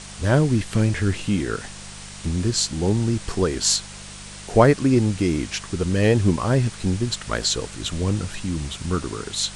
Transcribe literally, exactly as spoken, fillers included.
Now we find her here, in this lonely place, quietly engaged with a man whom I have convinced myself is one of Hume's murderers.